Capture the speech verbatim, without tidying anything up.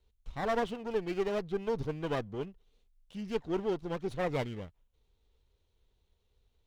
থালা বাসনগুলো মেজে দেওয়ার জন্য ধন্যবাদ বোন। কি যে করবো তোমাকে ছাড়া জানি না।